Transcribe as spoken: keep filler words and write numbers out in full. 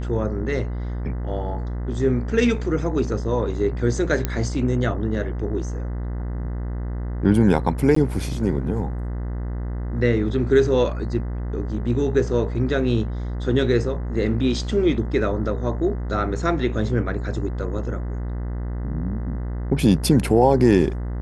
좋았는데 어, 요즘 플레이오프를 하고 있어서 이제 결승까지 갈 수 있느냐 없느냐를 보고 있어요. 요즘 약간 플레이오프 시즌이군요. 네, 요즘 그래서 이제 여기 미국에서 굉장히 전역에서 이제 엔비에이 시청률이 높게 나온다고 하고 그다음에 사람들이 관심을 많이 가지고 있다고 하더라고요. 혹시 이 팀 좋아하게